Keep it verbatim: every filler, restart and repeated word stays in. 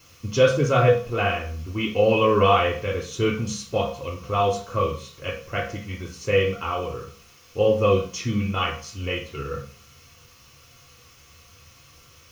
Just as I had planned, we all arrived at a certain spot on Klaus Coast at practically the same hour, although two nights later.